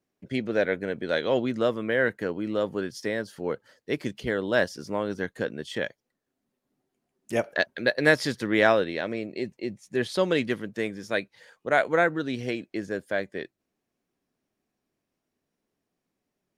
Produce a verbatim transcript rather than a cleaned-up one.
people that are going to be like, oh, we love America, we love what it stands for. They could care less as long as they're cutting the check. Yep. And that's just the reality. I mean, it, it's there's so many different things. It's like what I what I really hate is the fact that